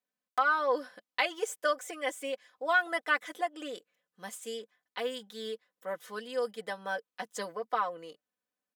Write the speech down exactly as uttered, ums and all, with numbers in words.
ꯋꯥꯎ! ꯑꯩꯒꯤ ꯁ꯭ꯇꯣꯛꯁꯤꯡ ꯑꯁꯤ ꯋꯥꯡꯅ ꯀꯥꯈꯠꯂꯛꯂꯤ! ꯃꯁꯤ ꯑꯩꯒꯤ ꯄꯣꯔꯠꯐꯣꯂꯤꯑꯣꯒꯤꯗꯃꯛ ꯑꯆꯧꯕ ꯄꯥꯎꯅꯤ꯫